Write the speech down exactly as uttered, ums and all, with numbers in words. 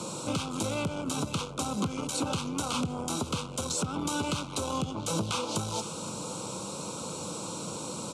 Время побыть одному, самое то.